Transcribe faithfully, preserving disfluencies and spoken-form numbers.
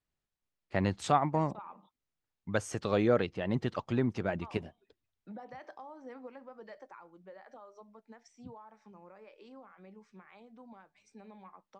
كانت كانت صعبة. صعبة. بس اتغيرت يعني، انت اتأقلمتي بعد اه، كده. بدأت اه زي ما بقول لك بقى، بدأت اتعود، بدأت اظبط نفسي واعرف انا ورايا ايه واعمله في ميعاده، ما بحيث ان انا ما